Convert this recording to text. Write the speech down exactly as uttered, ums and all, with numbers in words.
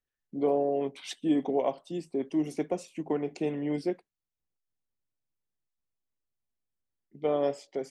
dans tout ce qui est gros artiste et tout. Je sais pas si tu connais Kane Music. Ben, c'est